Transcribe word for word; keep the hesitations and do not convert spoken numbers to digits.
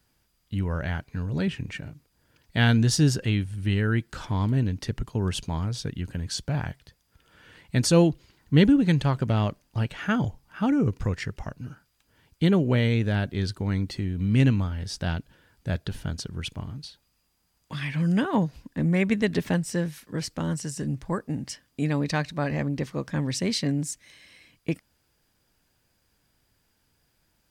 you are at in a relationship. And this is a very common and typical response that you can expect. And so maybe we can talk about like how, how to approach your partner in a way that is going to minimize that, that defensive response. I don't know. And maybe the defensive response is important. You know, we talked about having difficult conversations. It